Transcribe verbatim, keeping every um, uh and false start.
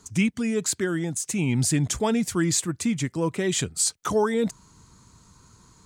Deeply experienced teams in twenty-three strategic locations. Corient